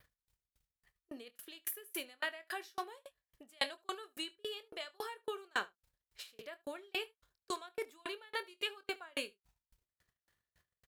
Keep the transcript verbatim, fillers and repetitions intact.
নেটফ্লিক্সে সিনেমা দেখার সময় যেন কোনো ভিপিএন ব্যবহার করো না। সেটা করলে তোমাকে জরিমানা দিতে হতে পারে।